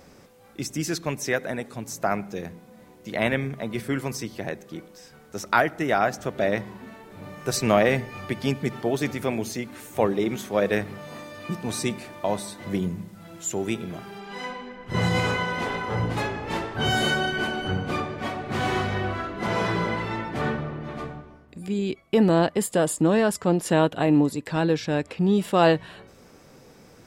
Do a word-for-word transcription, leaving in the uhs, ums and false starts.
ist dieses Konzert eine Konstante, die einem ein Gefühl von Sicherheit gibt. Das alte Jahr ist vorbei, das neue beginnt mit positiver Musik, voll Lebensfreude, mit Musik aus Wien, so wie immer. Wie immer ist das Neujahrskonzert ein musikalischer Kniefall.